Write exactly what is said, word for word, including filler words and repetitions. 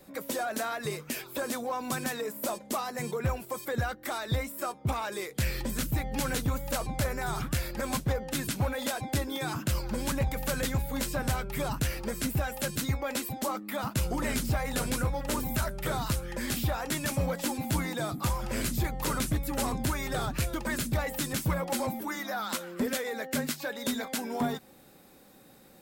Fyalale, fyali wa manale sapale ngole umfafela kale isapale. Izi sick muna yusa pena, na mabebis muna ya tenya. Mumule kefela yufuisha laka, nefisa satiba nispaka. Ule chaila muna mabusaka, shani nemu wachumfuila. Chikulu piti wakwila, the best guys in the fwe wa wafwila. Hila hila kanshali lila kunwai.